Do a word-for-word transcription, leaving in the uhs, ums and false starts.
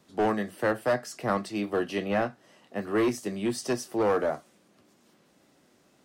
born in Fairfax County, Virginia, and raised in Eustis, Florida.